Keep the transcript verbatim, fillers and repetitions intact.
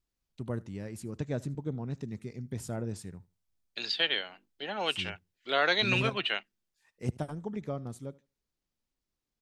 tu partida. Y si vos te quedás sin Pokémones, tenés que empezar de cero. ¿En serio? Mira, ocho. Sí. La verdad que Y nunca la- escuché. es tan complicado Nuzlocke